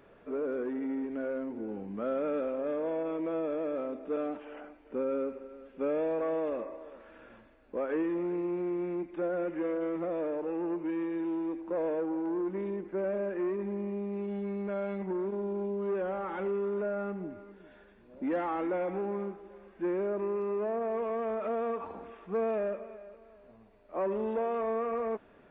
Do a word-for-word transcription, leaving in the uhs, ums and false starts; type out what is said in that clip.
بينهما وما تحت الثرى وإن تجهر بالقول فإنه يعلم يعلم السر وأخفى الله